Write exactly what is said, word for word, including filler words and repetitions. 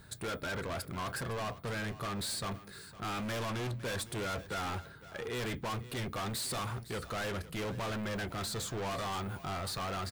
työtä erilaisten akseleraattoreiden kanssa. Meillä on yhteistyötä eri pankkien kanssa, jotka eivät kilpaile meidän kanssa suoraan. Saadaan